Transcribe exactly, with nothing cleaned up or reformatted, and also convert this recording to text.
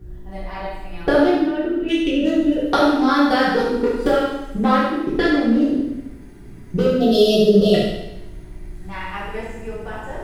And then add everything else. Seven notifications of Manda Dokusa Martin. Now add the rest of your butter.